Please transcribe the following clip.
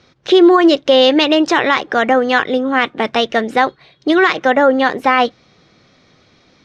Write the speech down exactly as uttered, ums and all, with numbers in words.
Khi mua nhiệt kế, mẹ nên chọn loại có đầu nhọn linh hoạt và tay cầm rộng, những loại có đầu nhọn dài